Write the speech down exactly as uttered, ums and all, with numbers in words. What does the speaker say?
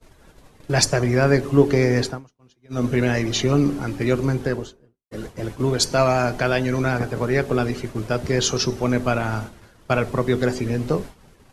la estabilidad del club que estamos consiguiendo en Primera División. Anteriormente, pues el, el club estaba cada año en una categoría, con la dificultad que eso supone para, para el propio crecimiento.